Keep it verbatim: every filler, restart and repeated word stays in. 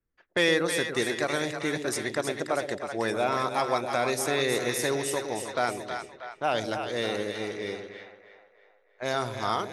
pero se tiene que revestir específicamente para que pueda aguantar ese, ese uso constante. ¿Sabes? La- eh, eh, eh, eh, ajá.